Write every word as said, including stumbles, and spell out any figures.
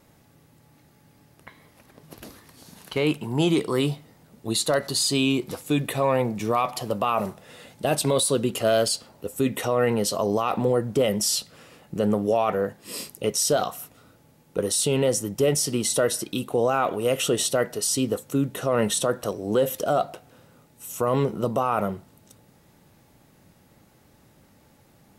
Okay, immediately we start to see the food coloring drop to the bottom. That's mostly because the food coloring is a lot more dense than the water itself. But as soon as the density starts to equal out, we actually start to see the food coloring start to lift up from the bottom